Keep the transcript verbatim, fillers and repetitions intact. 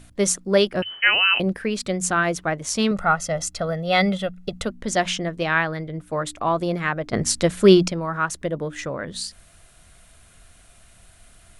This lake of increased in size by the same process till in the end it took possession of the island and forced all the inhabitants to flee to more hospitable shores.